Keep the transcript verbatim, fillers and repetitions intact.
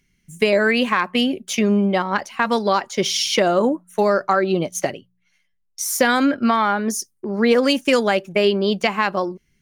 very happy to not have a lot to show for our unit study. Some moms really feel like they need to have a